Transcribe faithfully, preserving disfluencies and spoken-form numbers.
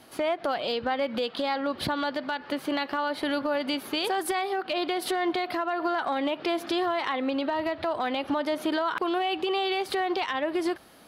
তো এইবারে দেখে আর লোভ সামলাতে পারতেছি না, খাওয়া শুরু করে দিচ্ছি। তো যাই হোক, এই রেস্টুরেন্টের খাবারগুলো অনেক টেস্টি হয় আর মিনি বার্গারটাও অনেক মজা ছিল। কোনো একদিন এই রেস্টুরেন্টে আরো কিছু